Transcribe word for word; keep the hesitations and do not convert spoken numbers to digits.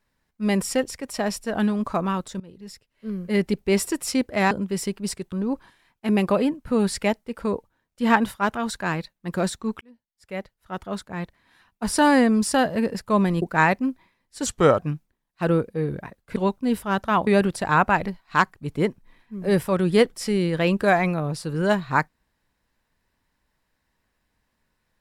man selv skal taste, og nogle kommer automatisk. Mm. Øh, det bedste tip er, hvis ikke vi skal nu, at man går ind på skat punktum d k. De har en fradragsguide. Man kan også google skat fradragsguide. Og så, øhm, så øh, går man i guiden, så spørger den, har du øh, drukne i fradrag? Hører du til arbejde? Hak ved den. Mm. Øh, får du hjælp til rengøring og så videre? Hak.